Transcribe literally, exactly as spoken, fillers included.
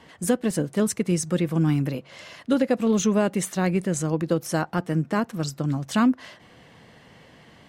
за претседателските избори во ноември. Додека продолжуваат истрагите за обидот за атентат врз Доналд Трамп,